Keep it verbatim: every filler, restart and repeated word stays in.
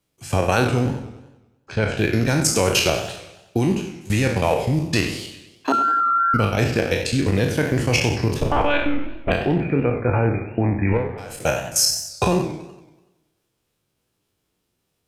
Verwaltung, Kräfte in ganz Deutschland. Und wir brauchen dich. Im Bereich der I T- und Netzwerkinfrastruktur zu arbeiten. Bei uns stimmt das Gehalt und die Work-Life-Balance.